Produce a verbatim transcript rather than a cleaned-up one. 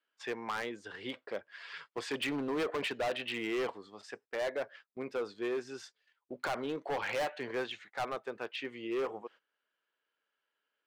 ser mais rica, você diminui a quantidade de erros, você pega muitas vezes o caminho correto em vez de ficar na tentativa e erro.